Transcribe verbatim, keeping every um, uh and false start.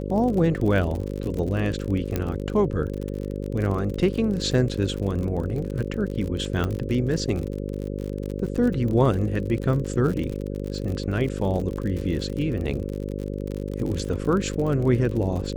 All went well till the last week in October, when on taking the census one morning, a turkey was found to be missing. The thirty-one had become thirty since nightfall the previous evening. It was the first one we had lost